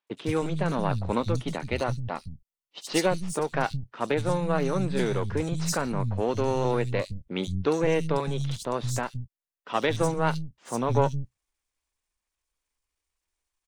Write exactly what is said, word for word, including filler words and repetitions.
敵を見たのはこの時だけだった。しちがつとおか、カベゾンはよんじゅうろくにちかんの行動を終えてミッドウェー島に帰投した。カベゾンはその後、